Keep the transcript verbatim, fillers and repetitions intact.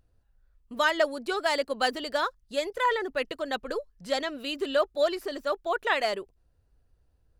వాళ్ళ ఉద్యోగాలకు బదులుగా యంత్రాలను పెట్టుకున్నప్పుడు జనం వీధుల్లో పోలీసులతో పోట్లాడారు.